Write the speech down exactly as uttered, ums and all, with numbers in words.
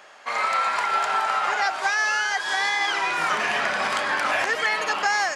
For the bridesmaids! Who's reading the book?